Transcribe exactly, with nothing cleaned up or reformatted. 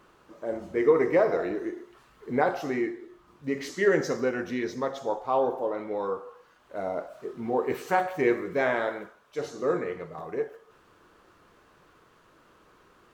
And they go together. You, naturally, the experience of liturgy is much more powerful and more, uh, more effective than just learning about it.